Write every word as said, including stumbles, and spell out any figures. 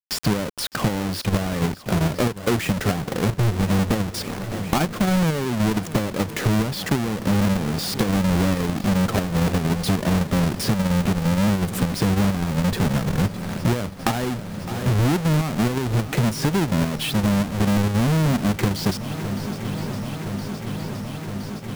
threats caused by uh, ocean travel. But I primarily would have thought of terrestrial animals stowing away in cargo holds or on boats and then getting moved from, say, one island to another. Yeah, I, I would not really have considered much the, the marine ecosystem.